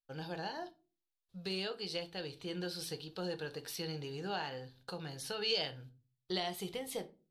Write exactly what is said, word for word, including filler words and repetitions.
¿No es verdad? Veo que ya está vistiendo sus equipos de protección individual. Comenzó bien. La asistencia